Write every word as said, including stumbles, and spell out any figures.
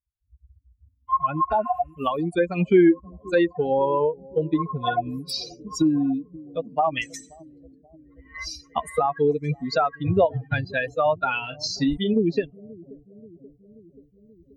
完蛋，老鹰追上去，这一坨工兵可能是要打到没了。好，斯拉夫这边补下品种，看起来是要打骑兵路线。